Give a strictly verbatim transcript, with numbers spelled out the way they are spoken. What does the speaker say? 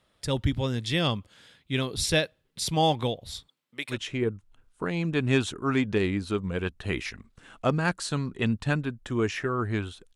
tell people in the gym, you know, set small goals. Because which he had framed in his early days of meditation, a maxim intended to assure his